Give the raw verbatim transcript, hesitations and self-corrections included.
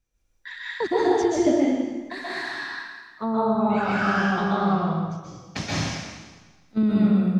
Ờ, ờ, ờ. Ừm.